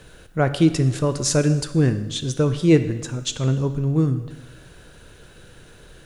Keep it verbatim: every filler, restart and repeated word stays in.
Rakitin felt a sudden twinge, as though he had been touched on an open wound.